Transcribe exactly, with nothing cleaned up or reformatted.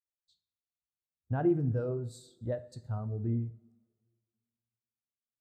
Not even those yet to come will be